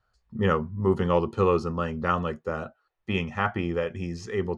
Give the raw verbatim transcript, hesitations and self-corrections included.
you know, moving all the pillows and laying down like that, being happy that he's able